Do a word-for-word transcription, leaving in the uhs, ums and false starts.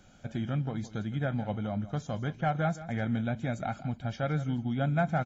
ایران با ایستادگی در مقابل آمریکا ثابت کرده است اگر ملتی از اخم و تشر زورگویان نترسد